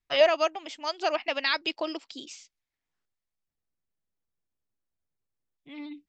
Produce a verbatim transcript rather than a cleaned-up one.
الطيارة برضو مش منظر واحنا بنعبي كله في كيس. مم.